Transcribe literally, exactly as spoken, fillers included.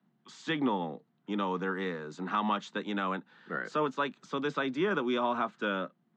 signal, you know, there is, and how much that, you know, and right. so it's like, so this idea that we all have to